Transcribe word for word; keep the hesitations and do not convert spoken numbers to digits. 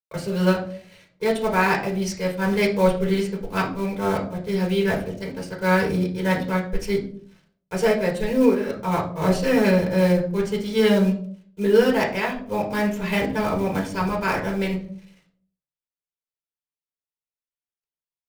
osv. Jeg tror bare, at vi skal fremlægge vores politiske programpunkter, og det har vi i hvert fald tænkt os at gøre i, i Dansk Folkeparti. Og så at være tyndhudet, og også øh, gå til de øh, møder, der er, hvor man forhandler og hvor man samarbejder, men